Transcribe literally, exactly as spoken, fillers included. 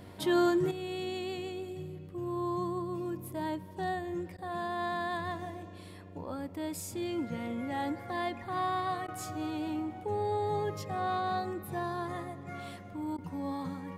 祝你不再分开，我的心仍然害怕，情不常在。不过